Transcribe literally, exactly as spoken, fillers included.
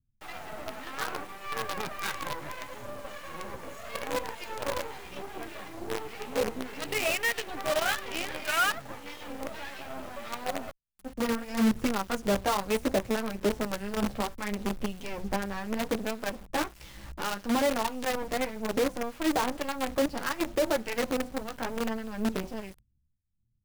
ವಾಪಸ್ ಬರ್ತಾ obviously ಕತ್ಲಾಗೋಯ್ತು. So ಮನೇಲಿ ಒಂದು ಸ್ಟಾಪ್ ಮಾಡಿದ್ವಿ ಟೀಗೆ ಅಂತ. ನಾರ್ಮಲ್ ಕುತ್ಕೊಂಡು ಬರ್ತಾ ತುಂಬಾನೇ ಲಾಂಗ್ ಡ್ರೈವ್ ಅಂತ ಹೇಳ್ಬೋದು. ಸೊ ಫುಲ್ ಡಾನ್ಸ್ ಎಲ್ಲ ಮಾಡ್ಕೊಂಡು ಚೆನ್ನಾಗಿತ್ತು. ಬಟ್ ಬೇರೆ ಪ್ಲೇಸ್ ಹೋಗಕ್ ಆಗಿಲ್ಲ, ನಾನು ಒಂದು ಬೇಜಾರಿತ್ತು.